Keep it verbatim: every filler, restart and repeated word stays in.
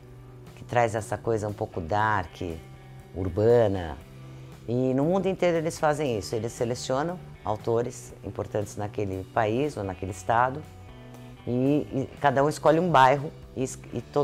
que traz essa coisa um pouco dark, urbana. E no mundo inteiro eles fazem isso, eles selecionam autores importantes naquele país ou naquele estado e, e cada um escolhe um bairro e, e to,